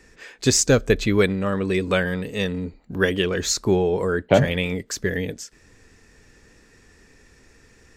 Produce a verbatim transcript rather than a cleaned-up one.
Just stuff that you wouldn't normally learn in regular school or okay. training experience.